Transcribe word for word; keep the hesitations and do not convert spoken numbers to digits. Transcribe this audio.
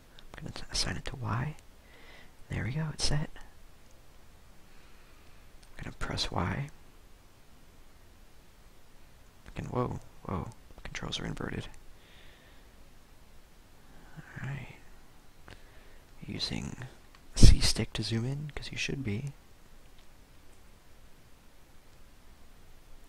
I'm going to assign it to Y. There we go, it's set. I'm going to press Y. And whoa, whoa, controls are inverted. Alright. Using C stick to zoom in, because you should be.